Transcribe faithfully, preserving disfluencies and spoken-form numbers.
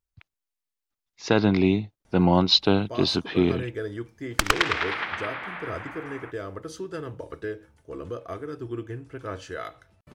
Suddenly, the monster disappeared. ගැන යුක්තියකි නොවුනහොත් ජාත්‍යන්තර අධිකරණයකට යාමට සූදානම් බවට කොළඹ අගරදුගුරුගෙන් ප්‍රකාශයක්.